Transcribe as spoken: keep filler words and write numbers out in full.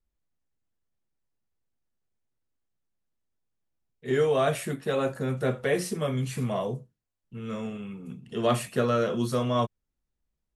Eu acho que ela canta pessimamente mal. Não, eu acho que ela usa uma